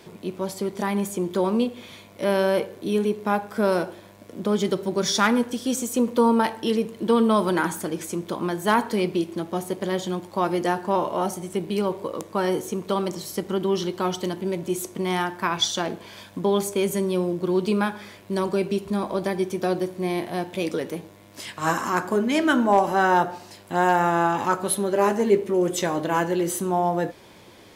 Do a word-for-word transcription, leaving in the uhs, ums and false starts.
i postaju trajni simptomi ili pak dođe do pogoršanja tih istih simptoma ili do novonastalih simptoma. Zato je bitno posle preleženog kovida, ako osetite bilo koje simptome da su se produžili, kao što je, na primjer, dispnea, kašalj, bol, stezanje u grudima, mnogo je bitno odraditi dodatne preglede. A ako nemamo, ako smo odradili pluća, odradili smo